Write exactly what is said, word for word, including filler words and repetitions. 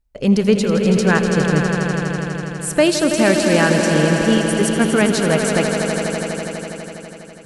Individual interacted with. Spatial territoriality impedes this preferential expectation.